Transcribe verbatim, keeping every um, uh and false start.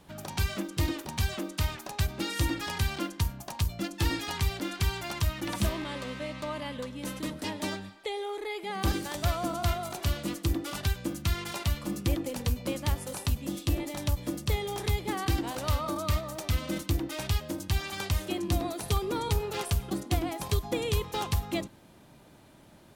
Sómalo, devóralo y estrújalo, te lo regalo. Cómetelo en pedazos y digiérelo, te lo regalo. Que no son hombres los de tu tipo, que